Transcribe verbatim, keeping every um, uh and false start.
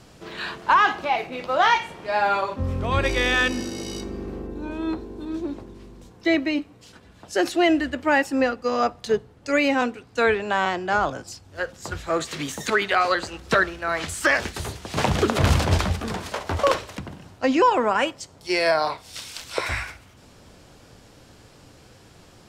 Okay, people, let's go. Going again. Mm-hmm. J B, since when did the price of milk go up to three hundred thirty-nine dollars? That's supposed to be three dollars and thirty-nine cents. Are you all right? Yeah.